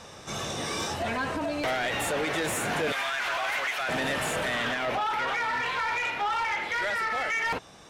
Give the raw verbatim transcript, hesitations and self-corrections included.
They're not coming in. Alright, so we just stood in line for about forty-five minutes, and now we're about to get on Jurassic Park.